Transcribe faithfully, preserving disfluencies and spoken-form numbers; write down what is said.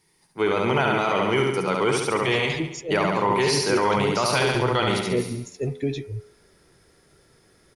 Võivad mõnel määral mõjutada ka östrogeeni ja progesterooni tase organismis.